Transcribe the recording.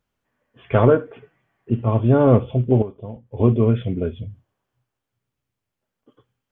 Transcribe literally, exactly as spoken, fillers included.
Scarlett y parvient sans pour autant redorer son blason.